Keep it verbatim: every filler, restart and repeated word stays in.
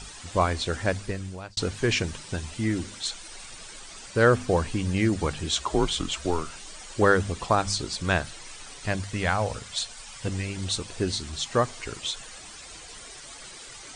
Visor had been less efficient than Hugh's. Therefore he knew what his courses were, where the classes met, and the hours, the names of his instructors.